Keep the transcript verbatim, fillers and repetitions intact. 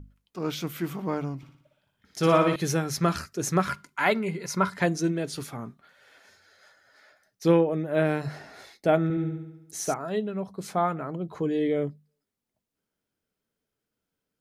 Da ist schon viel vorbei dann. So habe ich gesagt, es macht, es macht eigentlich, es macht keinen Sinn mehr zu fahren. So, und äh, dann ist der eine noch gefahren, der andere Kollege.